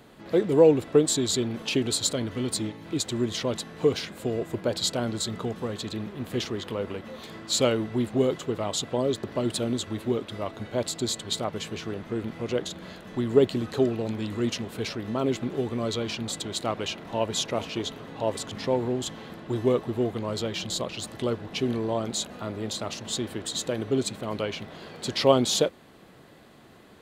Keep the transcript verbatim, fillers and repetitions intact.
I think the role of Princes in Tudor sustainability is to really try to push for, for better standards incorporated in, in fisheries globally. So we've worked with our suppliers, the boat owners, we've worked with our competitors to establish fishery improvement projects. We regularly call on the regional fishery management organisations to establish harvest strategies, harvest control rules. We work with organisations such as the Global Tuna Alliance and the International Seafood Sustainability Foundation to try and set